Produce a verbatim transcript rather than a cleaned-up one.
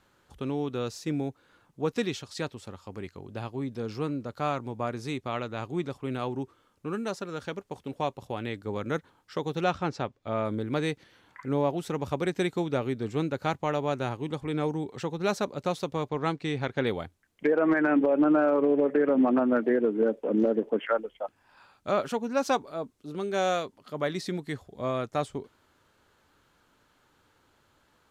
پښتنو د سیمو وتلي شخصیاتو سره خبرې کوو، د هغوی د ژوند د کار مبارزې په اړه د هغوی د خولې نه اورو. نو نن سره د خیبر پښتونخوا پخوانی گورنر شوکت الله خان صاحب ملمه دی، نو هغوی سره به خبرې ترې کوو، د هغوی د ژوند د کار په اړه به د هغوی له خولې نه اورو. شوکت الله صاحب تاسو ته په پروګرام کې هرکلی وایم. ډېره مهربانه ورور، ډېره مننه، ډېره زیات الله دې خوشحاله شه. شوکت الله صاحب زمونږ قبایلي سیمو کې تاسو